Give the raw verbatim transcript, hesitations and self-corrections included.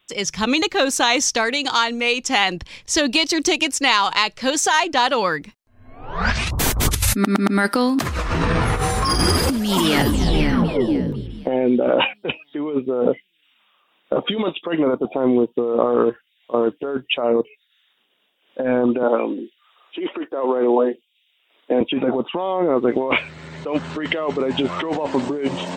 is coming to COSI starting on May tenth. So get your tickets now at cosi dot org. Merkel Media. And uh, she was uh, a few months pregnant at the time with uh, our our third child. And um, she freaked out right away. And she's like, "What's wrong?" I was like, "Well, don't freak out, but I just drove off a bridge."